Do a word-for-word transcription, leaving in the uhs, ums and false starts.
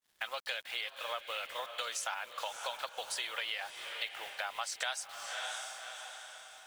ว่าเกิดเหตุระเบิดรถโดยสารของกองทัพบกซีเรียในกรุงดามัสกัส